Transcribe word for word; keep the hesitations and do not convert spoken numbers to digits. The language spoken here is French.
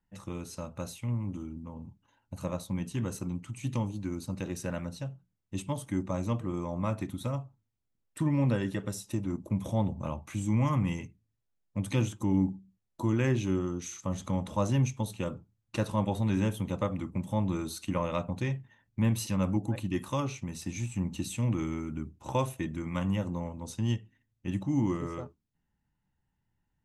euh, sa passion de, dans- à travers son métier, bah, ça donne tout de suite envie de s'intéresser à la matière. Et je pense que, par exemple, euh, en maths et tout ça, tout le monde a les capacités de comprendre, alors plus ou moins, mais en tout cas jusqu'au collège, euh, je- enfin jusqu'en troisième, je pense qu'il y a quatre-vingts pour cent des élèves sont capables de comprendre euh, ce qu'il leur est raconté, même s'il y en a beaucoup Ouais. qui décrochent, mais c'est juste une question de, de prof et de manière d'en- d'enseigner. Et du coup, C'est euh, ça.